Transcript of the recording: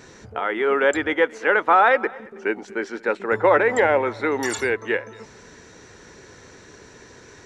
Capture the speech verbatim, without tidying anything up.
Are you ready to get certified? Since this is just a recording, I'll assume you said yes.